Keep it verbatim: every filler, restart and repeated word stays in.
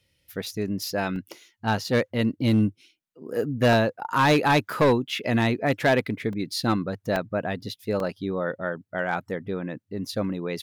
for students. Um, uh, so in in the I I coach and I, I try to contribute some, but uh, but I just feel like you are, are are out there doing it in so many ways